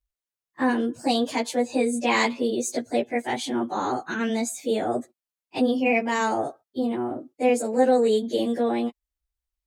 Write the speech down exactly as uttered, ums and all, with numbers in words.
um, playing catch with his dad, who used to play professional ball on this field. And you hear about, you know, there's a little league game going